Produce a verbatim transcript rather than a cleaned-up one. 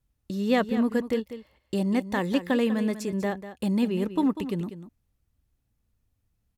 ഈ അഭിമുഖത്തിൽ എന്നെ തള്ളിക്കളയുമെന്ന ചിന്ത എന്നെ വീർപ്പുമുട്ടിക്കുന്നു.